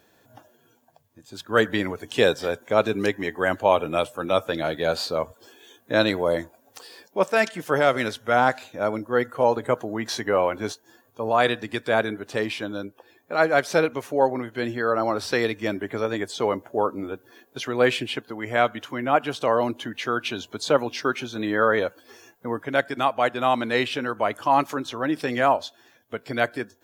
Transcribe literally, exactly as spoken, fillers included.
It's just great being with the kids. God didn't make me a grandpa to not for nothing, I guess. So anyway, well, thank you for having us back. Uh, when Greg called a couple weeks ago, and just delighted to get that invitation. And, and I, I've said it before when we've been here, and I want to say it again because I think it's so important that this relationship that we have between not just our own two churches, but several churches in the area, and we're connected not by denomination or by conference or anything else, but connected